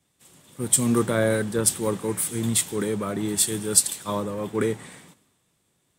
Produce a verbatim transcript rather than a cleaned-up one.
প্রচণ্ড tired, just workout finish করে বাড়ি এসে জাস্ট খাওয়া দাওয়া করে